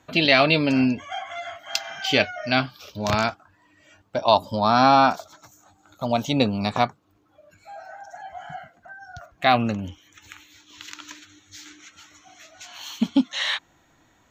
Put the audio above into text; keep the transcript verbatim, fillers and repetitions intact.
ที่แล้วนี่มันเฉียดนะหัวไปออกหัวรางวัลที่หนึ่งนะครับเก้าหนึ่ง